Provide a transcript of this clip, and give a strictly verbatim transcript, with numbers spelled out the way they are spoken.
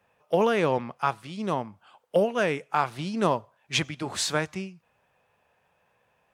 olejom a vínom, olej a víno, že by Duch Svätý?